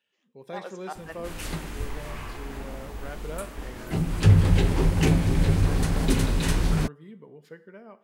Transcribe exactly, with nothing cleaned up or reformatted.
Well, thanks for listening, fun. folks. We're going to uh, wrap it up and review, but we'll figure it out.